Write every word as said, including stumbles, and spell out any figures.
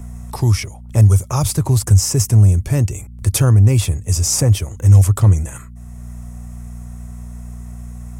crucial, and with obstacles consistently impending, determination is essential in overcoming them.